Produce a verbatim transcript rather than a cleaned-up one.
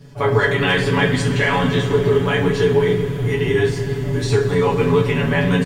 I recognize there might be some challenges with the language the way it is. We're certainly open looking at amendments.